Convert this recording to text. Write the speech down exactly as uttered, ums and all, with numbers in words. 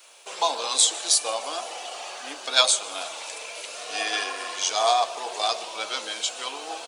balanço que estava impresso, né? E já aprovado previamente pelo